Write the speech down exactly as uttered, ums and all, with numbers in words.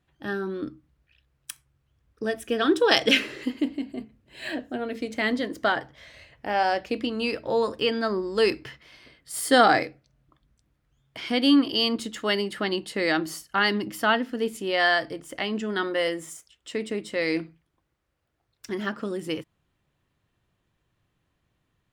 um, let's get onto it. Went on a few tangents, but uh, keeping you all in the loop. So, heading into twenty twenty-two, I'm I'm excited for this year. It's angel numbers two two two, and how cool is this?